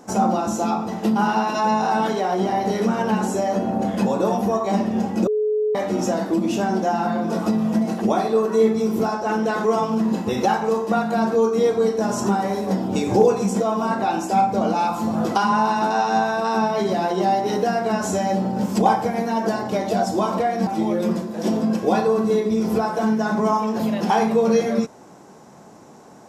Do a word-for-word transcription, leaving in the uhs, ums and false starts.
What's up? Ah, yeah, yeah, the man I said, but don't forget, don't forget it's a cushion there. While they being flat on the ground, the dog look back at O'Day with a smile. He hold his stomach and start to laugh. Ah, yeah, yeah, the dog said, what kind of dog catch us? What kind of fear? While O'Day being flat on the ground, I go there.